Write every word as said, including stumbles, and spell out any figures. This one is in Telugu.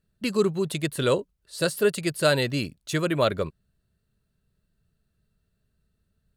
కంటికురుపు చికిత్సలో శస్త్రచికిత్స అనేది చివరి మార్గం.